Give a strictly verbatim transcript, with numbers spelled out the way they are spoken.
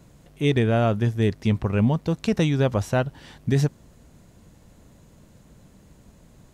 heredada desde el tiempo remoto que te ayuda a pasar de ese